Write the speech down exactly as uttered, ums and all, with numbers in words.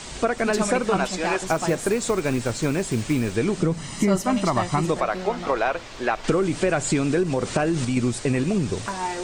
para canalizar donaciones hacia tres organizaciones sin fines de lucro que están trabajando para controlar la proliferación del mortal virus en el mundo.